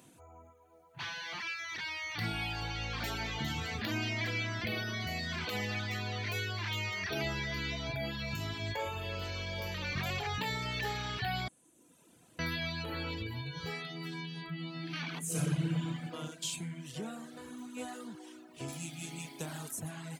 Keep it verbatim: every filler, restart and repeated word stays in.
怎么去拥有一道彩